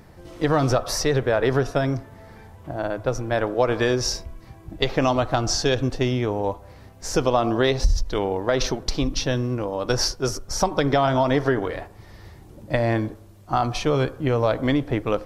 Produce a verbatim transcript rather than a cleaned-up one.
Everyone's upset about everything. Uh, it doesn't matter what it is. Economic uncertainty or civil unrest or racial tension, or this, there's something going on everywhere. And I'm sure that you're like many people, if